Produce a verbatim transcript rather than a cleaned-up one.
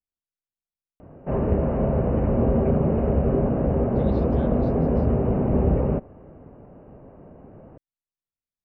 Sí, sí, claro. Sí, sí, sí.